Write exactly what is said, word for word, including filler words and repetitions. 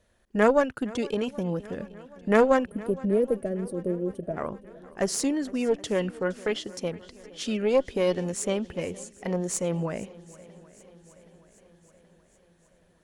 No one could do anything with her. No one could get near the guns or the water barrel. As soon as we returned for a fresh attempt, she reappeared in the same place and in the same way.